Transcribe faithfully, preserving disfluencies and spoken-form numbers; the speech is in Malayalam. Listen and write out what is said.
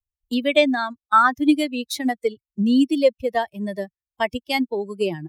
ഇവിടെ നാം ആധുനിക വീക്ഷണത്തിൽ നീതിലഭ്യത എന്നത് പഠിക്കാൻ പോകുകയാണ്.